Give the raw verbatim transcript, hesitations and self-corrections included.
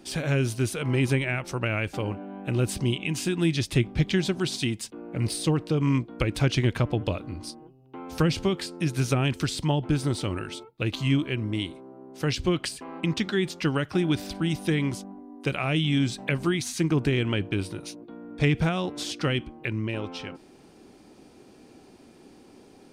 has this amazing app for my iPhone and lets me instantly just take pictures of receipts and sort them by touching a couple buttons. FreshBooks is designed for small business owners like you and me. FreshBooks integrates directly with three things that I use every single day in my business: PayPal, Stripe, and MailChimp.